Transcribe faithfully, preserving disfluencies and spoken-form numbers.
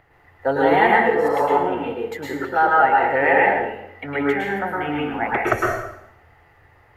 The land was donated to the club by Pirelli in return for naming rights.